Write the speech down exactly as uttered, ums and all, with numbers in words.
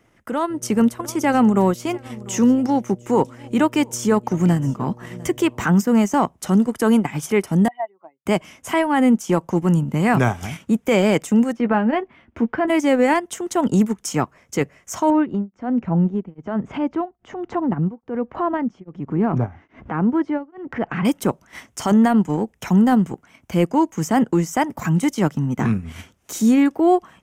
그럼 지금 청취자가 물어오신 중부, 북부 이렇게 지역 구분하는 거, 특히 방송에서 전국적인 날씨를 전달하려고 할 때 사용하는 지역 구분인데요. 네. 이때 중부지방은 북한을 제외한 충청 이북 지역, 즉 서울, 인천, 경기, 대전, 세종, 충청 남북도를 포함한 지역이고요. 네. 남부 지역은 그 아래쪽, 전남북, 경남북, 대구, 부산, 울산, 광주 지역입니다. 음. 길고